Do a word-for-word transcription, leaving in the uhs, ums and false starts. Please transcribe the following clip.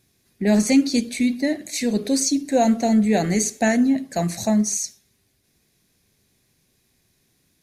Leurs inquiétudes furent aussi peu entendues en Espagne qu'en France.